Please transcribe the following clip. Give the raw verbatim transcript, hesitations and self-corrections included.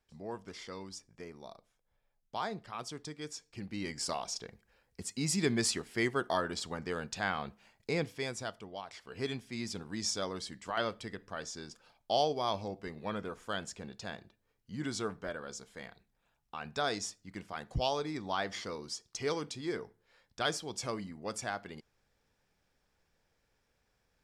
more of the shows they love. Buying concert tickets can be exhausting. It's easy to miss your favorite artist when they're in town, and fans have to watch for hidden fees and resellers who drive up ticket prices, all while hoping one of their friends can attend. You deserve better as a fan. On Dice, you can find quality live shows tailored to you. Dice will tell you what's happening